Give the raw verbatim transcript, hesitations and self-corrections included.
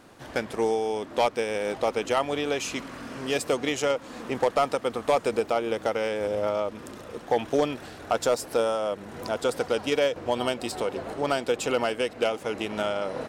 pentru toate, toate geamurile și este o grijă importantă pentru toate detaliile care compun această, această clădire, monument istoric. Una dintre cele mai vechi, de altfel, din